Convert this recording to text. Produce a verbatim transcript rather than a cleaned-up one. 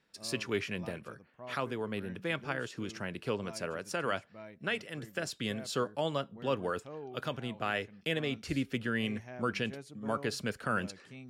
situation in Denver, how they were made into vampires, who was trying to kill them, et cetera, et cetera. Knight and thespian Sir Allnut Bloodworth, accompanied by anime titty figurine merchant Marcus Smith Kearns,